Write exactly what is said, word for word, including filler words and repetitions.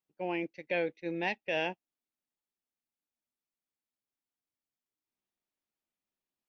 going to go to Mecca.